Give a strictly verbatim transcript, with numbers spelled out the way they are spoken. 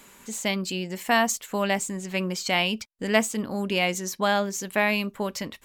to send you the first four lessons of English Jade, the lesson audios, as well as the very important